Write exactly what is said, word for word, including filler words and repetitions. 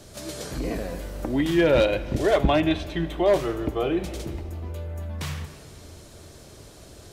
Yeah. We, uh, we're at minus two twelve, everybody.